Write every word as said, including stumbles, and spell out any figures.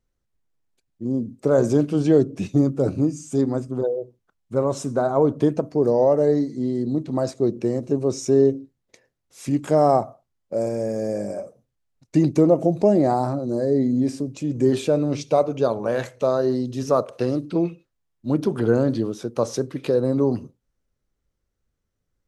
em trezentos e oitenta, nem sei mais que ve- velocidade, a oitenta por hora e, e muito mais que oitenta, e você fica é, tentando acompanhar, né? E isso te deixa num estado de alerta e desatento muito grande. Você está sempre querendo